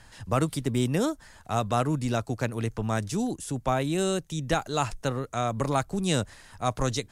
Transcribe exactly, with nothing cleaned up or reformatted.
baru kita bina, uh, baru dilakukan oleh pemaju supaya tidaklah ter, uh, berlakunya uh, projek